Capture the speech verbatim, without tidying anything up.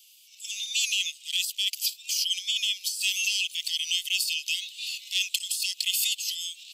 Un minim respect și un minim semnal pe care noi vrem să-l dăm pentru sacrificiu